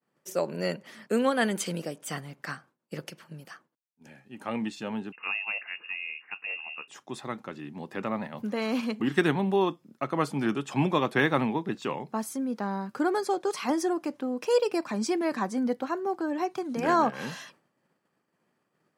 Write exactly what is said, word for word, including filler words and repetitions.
수 없는 응원하는 재미가 있지 않을까 이렇게 봅니다. 네, 이 강은비 씨 하면 이제 축구 사랑까지 뭐 대단하네요. 네. 뭐 이렇게 되면 뭐 아까 말씀드려도 전문가가 돼가는 거겠죠. 맞습니다. 그러면서도 자연스럽게 또 K리그에 관심을 가지는데 또 한몫을 할 텐데요. 네네.